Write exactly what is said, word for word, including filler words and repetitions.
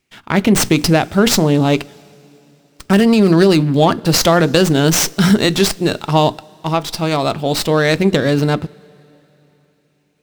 I can speak to that personally. Like, I didn't even really want to start a business. It just, I'll, I'll have to tell you all that whole story. I think there is an episode